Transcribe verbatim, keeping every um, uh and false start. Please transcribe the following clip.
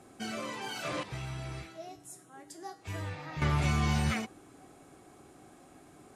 It's hard to look